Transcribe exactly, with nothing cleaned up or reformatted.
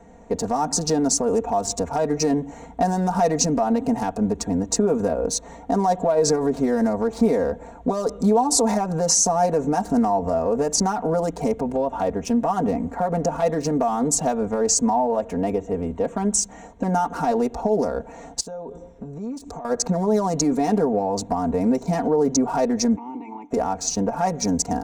negative oxygen, a slightly positive hydrogen, and then the hydrogen bonding can happen between the two of those. And likewise over here and over here. Well, you also have this side of methanol, though, that's not really capable of hydrogen bonding. Carbon to hydrogen bonds have a very small electronegativity difference. They're not highly polar. So these parts can really only do van der Waals bonding. They can't really do hydrogen bonding like the oxygen to hydrogens can.